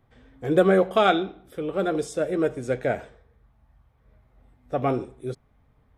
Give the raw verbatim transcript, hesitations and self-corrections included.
عندما يقال في الغنم السائمة زكاة، طبعا